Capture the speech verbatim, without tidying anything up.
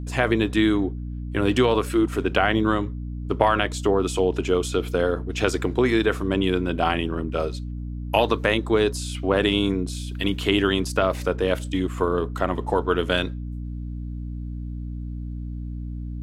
having to do, you know, they do all the food for the dining room, the bar next door, the Soul at the Joseph there, which has a completely different menu than the dining room does. All the banquets, weddings, any catering stuff that they have to do for kind of a corporate event.